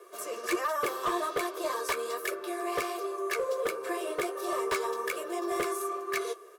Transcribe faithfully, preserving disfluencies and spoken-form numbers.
All of my gals, we are freaking ready. Praying that God won't give me mercy.